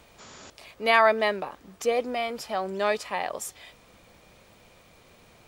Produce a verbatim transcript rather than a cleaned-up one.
Now remember, dead men tell no tales.